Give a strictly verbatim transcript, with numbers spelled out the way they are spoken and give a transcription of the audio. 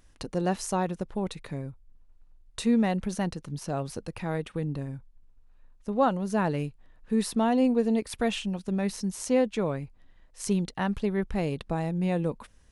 at the left side of the portico. Two men presented themselves at the carriage window. The one was Ali, who, smiling with an expression of the most sincere joy, seemed amply repaid by a mere look